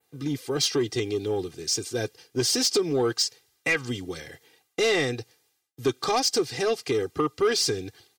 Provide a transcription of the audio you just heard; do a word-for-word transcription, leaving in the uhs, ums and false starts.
frustrating in all of this is that the system works everywhere, and the cost of healthcare per person